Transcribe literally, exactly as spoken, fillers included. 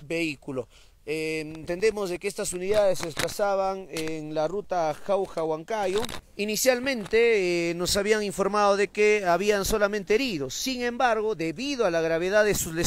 vehículo. Eh, entendemos de que estas unidades se desplazaban en la ruta Jauja-Huancayo. Inicialmente eh, nos habían informado de que habían solamente heridos. Sin embargo, debido a la gravedad de sus lesiones,